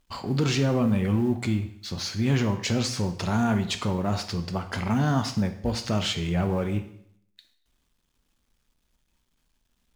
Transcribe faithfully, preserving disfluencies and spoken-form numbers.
udržiavanej lúky so sviežou čerstvou trávičkou rastú dva krásne postaršie javory